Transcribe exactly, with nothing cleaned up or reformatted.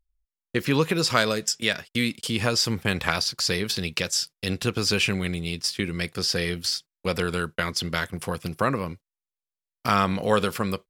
if you look at his highlights, yeah, he, he has some fantastic saves, and he gets into position when he needs to to make the saves, whether they're bouncing back and forth in front of him, um, or they're from the